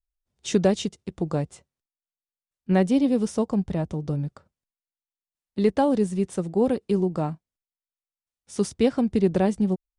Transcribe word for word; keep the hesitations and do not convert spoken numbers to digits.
Чудачить и пугать. На дереве высоком прятал домик. Летал резвиться в горы и луга. С успехом передразнивал